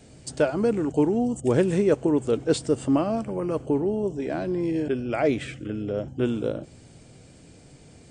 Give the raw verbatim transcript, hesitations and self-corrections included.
استعمل القروض، وهل هي قروض الاستثمار ولا قروض يعني للعيش لل... لل...